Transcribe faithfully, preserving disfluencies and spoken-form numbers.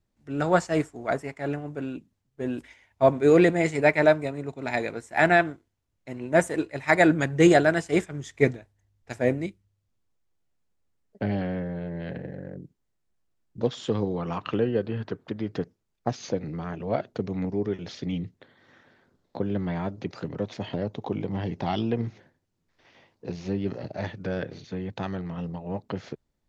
باللي هو شايفه وعايز يكلمه بال... بال هو بيقول لي ماشي ده كلام جميل وكل حاجة، بس انا م- الناس ال- الحاجة المادية اللي انا شايفها مش كده. انت فاهمني؟ آه بص، هو العقلية دي هتبتدي تتحسن مع الوقت بمرور السنين. كل ما يعدي بخبرات في حياته كل ما هيتعلم ازاي يبقى اهدى، ازاي يتعامل مع المواقف،